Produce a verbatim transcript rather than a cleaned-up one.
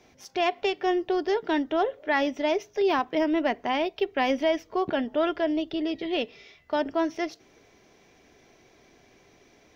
Step taken to the control price rise. तो यहाँ पे हमें बताया कि प्राइस राइज को कंट्रोल करने के लिए जो है कौन कौन से